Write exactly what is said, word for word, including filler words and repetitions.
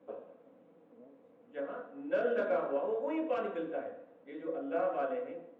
जहां नल लगा हुआ वो वहीं पानी मिलता है। ये जो अल्लाह वाले हैं